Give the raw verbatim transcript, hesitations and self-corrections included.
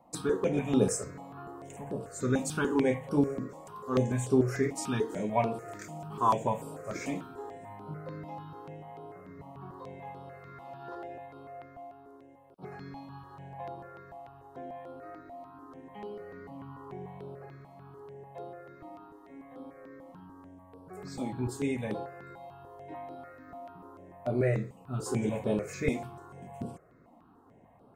a little lesser. Okay, so let's try to make two of these two sheets, like uh, one half of a sheet. So you can see, like, I made a similar kind of shape.